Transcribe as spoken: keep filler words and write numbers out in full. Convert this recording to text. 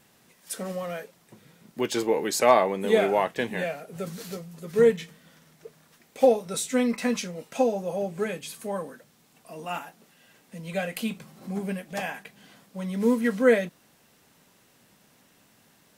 it's going to want to... Which is what we saw when yeah, we walked in here. Yeah, the, the, the bridge, pull the string tension will pull the whole bridge forward a lot. And you got to keep moving it back. When you move your bridge,